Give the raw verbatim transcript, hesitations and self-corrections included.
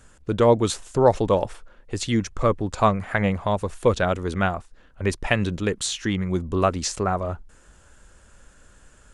The dog was throttled off, his huge purple tongue hanging half a foot out of his mouth, and his pendant lips streaming with bloody slaver.